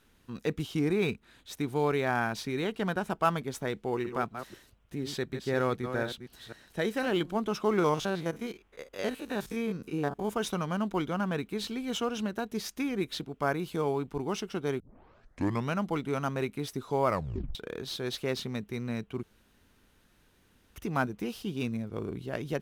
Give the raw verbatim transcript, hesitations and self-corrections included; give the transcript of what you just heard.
επιχειρεί στη Βόρεια Συρία και μετά θα πάμε και στα υπόλοιπα της επικαιρότητας. Θα ήθελα λοιπόν το σχόλιο σας, γιατί έρχεται αυτή η απόφαση των ΗΠΑ λίγες ώρες μετά τη στήριξη που παρήχε ο Υπουργός Εξωτερικών των ΗΠΑ στη χώρα μου σε σχέση με την Τουρκία. Εκτιμάτε τι έχει γίνει εδώ, για, για